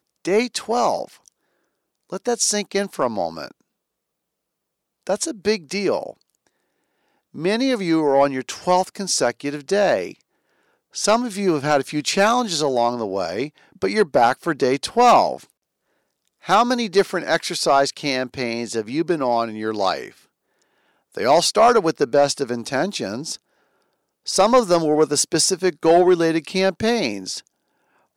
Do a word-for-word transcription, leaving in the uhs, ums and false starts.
Day twelve. Let that sink in for a moment. That's a big deal. Many of you are on your twelfth consecutive day. Some of you have had a few challenges along the way, but you're back for day twelve. How many different exercise campaigns have you been on in your life? They all started with the best of intentions. Some of them were with a specific goal-related campaigns.